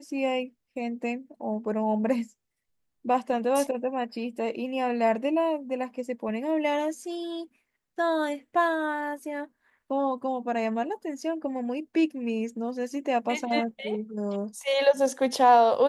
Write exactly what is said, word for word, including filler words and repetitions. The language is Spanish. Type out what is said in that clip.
sí hay gente, o pero hombres, bastante, bastante machistas. Y ni hablar de, la, de las que se ponen a hablar así, todo despacio, como, como para llamar la atención, como muy pick me. No sé si te ha Sí, pasado sí, a sí. ti. No. Sí, los he escuchado.